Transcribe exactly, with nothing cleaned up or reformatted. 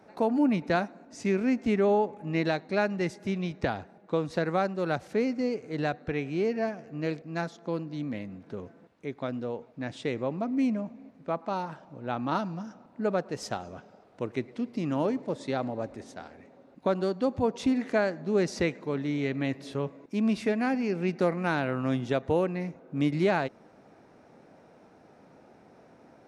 comunità si ritirò nella clandestinità, conservando la fede e la preghiera nel nascondimento. E quando nasceva un bambino, il papà o la mamma lo battezzava, perché tutti noi possiamo battezzare. Quando dopo circa due secoli e mezzo i missionari ritornarono in Giappone, migliaia